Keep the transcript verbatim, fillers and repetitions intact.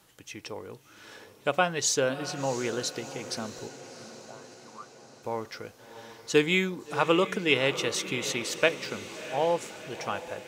tutorial. I found this, uh, this is a more realistic example. Laboratory. So if you have a look at the A H S Q C spectrum of the tripet,